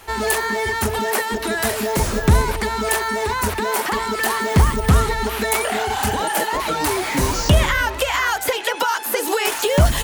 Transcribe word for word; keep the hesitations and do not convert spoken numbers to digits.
Get out, get out, take the boxes with you.